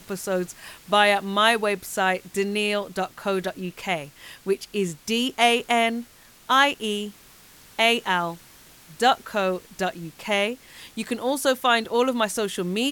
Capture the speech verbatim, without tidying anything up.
episodes via my website, danielle dot co dot uk, which is D A N I E A L dot co dot uk. You can also find all of my social media